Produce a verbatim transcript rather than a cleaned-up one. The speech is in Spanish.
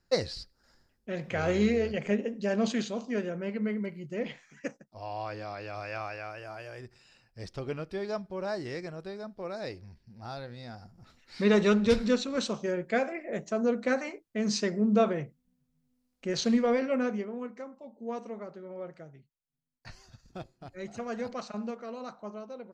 es. El Cádiz, Eh, es que ya no soy socio, ya me, me, me quité. Ay, ay, ay, ay, ay, ay, ay. Esto que no te oigan por ahí, ¿eh? Que no te oigan por ahí. Madre mía. Mira, yo, yo, yo soy socio del Cádiz, estando el Cádiz en segunda B, que eso no iba a verlo nadie. Vemos el campo, cuatro gatos y vamos a ver Cádiz. Ahí estaba yo pasando calor a las cuatro de la tarde.